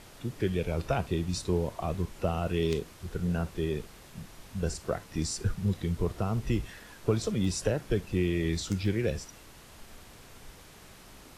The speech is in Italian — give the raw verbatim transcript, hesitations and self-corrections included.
tutte le realtà che hai visto adottare determinate best practice molto importanti, quali sono gli step che suggeriresti?